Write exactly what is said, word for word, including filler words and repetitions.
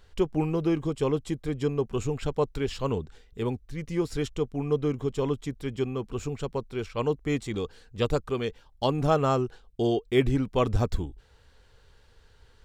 পূর্ণদৈর্ঘ্য চলচ্চিত্রের জন্য প্রশংসাপত্রের সনদ এবং তৃতীয় শ্রেষ্ঠ পূর্ণদৈর্ঘ্য চলচ্চিত্রের জন্য প্রশংসাপত্রের সনদ পেয়েছিল যথাক্রমে অন্ধা নাল ও এঢিল পরধাথু